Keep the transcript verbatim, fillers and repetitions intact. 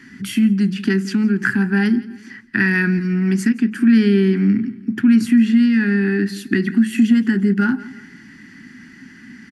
d'études, d'éducation, de travail. Euh, mais c'est vrai que tous les, tous les sujets, euh, bah, du coup, sujet à débat,